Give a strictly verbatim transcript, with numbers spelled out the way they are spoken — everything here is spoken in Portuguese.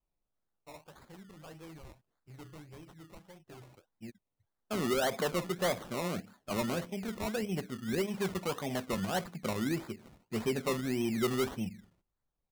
sempre vai ganhar, independente do que aconteça. A própria situação ela é mais complicada ainda, porque mesmo se você colocar um matemático para isso, você ainda pode, digamos assim,